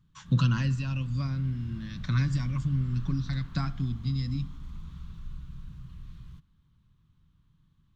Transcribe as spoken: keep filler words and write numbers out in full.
وكان عايز يعرف بقى ان كان عايز يعرفهم ان كل حاجة بتاعته والدنيا دي.